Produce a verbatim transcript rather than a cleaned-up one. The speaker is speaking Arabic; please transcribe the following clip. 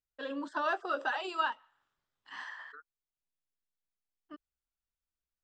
المساواة في في أي وقت.